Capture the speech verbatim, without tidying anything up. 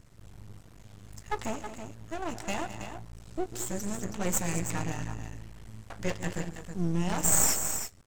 Okay, I like that. Oops, there's another place I got a, a bit of a mess.